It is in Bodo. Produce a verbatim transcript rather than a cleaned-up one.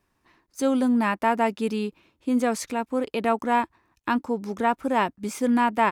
जौ लोंना दादागिरि, हिन्जाव सिख्लाफोर एदावग्रा, आंखौ बुग्राफोरा बिसोरना दा।